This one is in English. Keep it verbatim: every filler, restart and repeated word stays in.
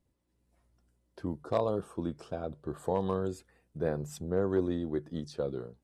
Two colorfully clad performers dance merrily with each other.